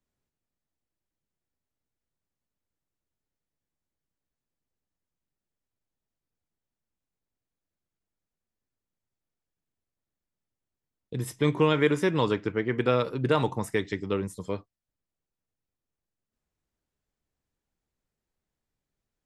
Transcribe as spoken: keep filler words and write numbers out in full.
E, disiplin kuruluna verilseydi ne olacaktı peki? Bir daha bir daha mı okuması gerekecekti dördüncü sınıfa?